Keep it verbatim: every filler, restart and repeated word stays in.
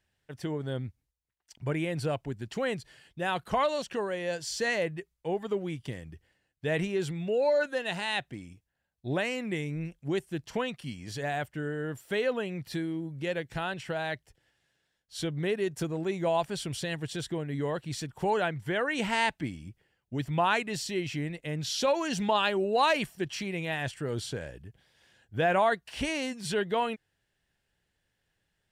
two of them, but he ends up with the Twins. Now, Carlos Correa said over the weekend that he is more than happy landing with the Twinkies after failing to get a contract submitted to the league office from San Francisco and New York. He said, quote, "I'm very happy with my decision, and so is my wife," the cheating Astro said, "that our kids are going